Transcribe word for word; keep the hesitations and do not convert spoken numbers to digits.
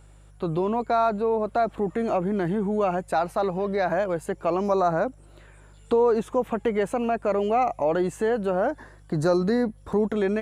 तो दोनों का जो होता है फ्रूटिंग अभी नहीं हुआ है, चार साल हो गया है, वैसे कलम वाला है। तो इसको फर्टिगेशन मैं करूँगा और इसे जो है कि जल्दी फ्रूट लेने